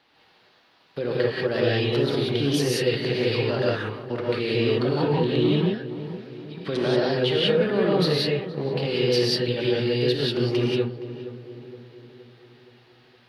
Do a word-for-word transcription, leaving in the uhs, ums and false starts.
pero que por ahí en dos mil quince dejé de jugar porque no juego en línea. Y pues nada, yo pero no sé, como que se pierde después de un tiempo.